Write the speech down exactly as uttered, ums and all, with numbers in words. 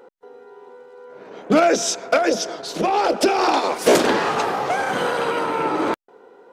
This is Sparta!